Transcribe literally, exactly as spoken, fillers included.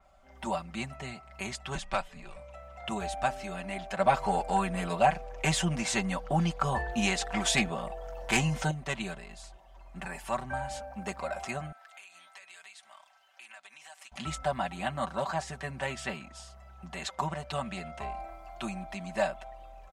Tu ambiente es tu espacio. Tu espacio en el trabajo o en el hogar es un diseño único y exclusivo. Keinzo Interiores. Reformas, decoración e interiorismo. En Avenida Ciclista Mariano Rojas setenta y seis. Descubre tu ambiente, tu intimidad.